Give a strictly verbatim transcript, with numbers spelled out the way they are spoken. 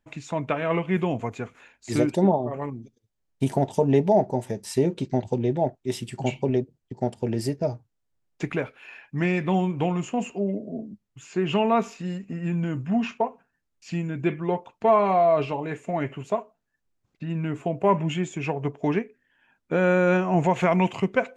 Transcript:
qui sont derrière le rideau, on va dire. C'est, c'est- Exactement. voilà. Ils contrôlent les banques, en fait. C'est eux qui contrôlent les banques. Et si tu contrôles les, tu contrôles les États. C'est clair. Mais dans, dans le sens où, où ces gens-là, s'ils ils ne bougent pas, s'ils ne débloquent pas genre les fonds et tout ça, s'ils ne font pas bouger ce genre de projet, euh, on va faire notre perte.